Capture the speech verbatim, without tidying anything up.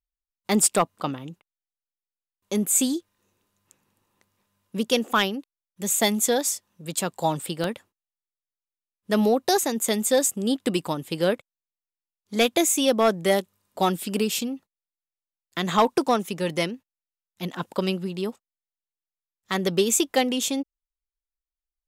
and stop command. In C, we can find the sensors which are configured. The motors and sensors need to be configured. Let us see about their configuration and how to configure them in upcoming video. And the basic condition